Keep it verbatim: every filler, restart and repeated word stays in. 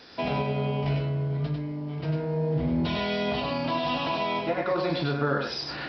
Then it goes into the verse.